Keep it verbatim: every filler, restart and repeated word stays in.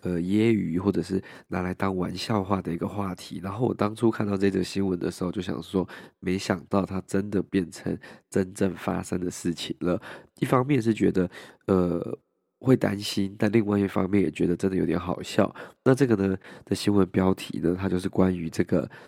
呃揶揄或者是拿来当玩笑话的一个话题。然后我当初看到这则新闻的时候就想说，没想到它真的变成真正发生的事情了。一方面是觉得呃会担心，但另外一方面也觉得真的有点好笑。那这个呢的新闻标题呢，它就是关于这个